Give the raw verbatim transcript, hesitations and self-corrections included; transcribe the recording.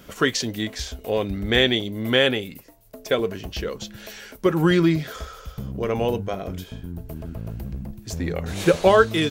Freaks and Geeks on many, many television shows. But really, what I'm all about is the art. The art is